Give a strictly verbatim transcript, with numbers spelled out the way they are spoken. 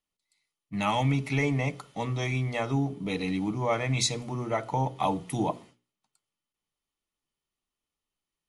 Naomi Kleinek ondo egina du bere liburuaren izenbururako hautua.